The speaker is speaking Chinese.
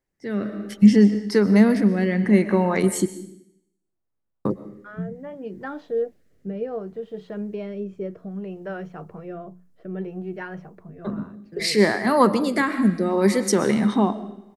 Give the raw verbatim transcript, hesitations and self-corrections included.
就平时就没有什么人可以跟我一起。啊，那你当时没有就是身边一些同龄的小朋友，什么邻居家的小朋友啊之类是的？因为我比你大很多，我是九零后。